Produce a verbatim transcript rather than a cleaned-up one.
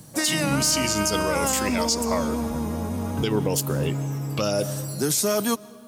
two seasons in a row of Treehouse of Heart. They were both great, but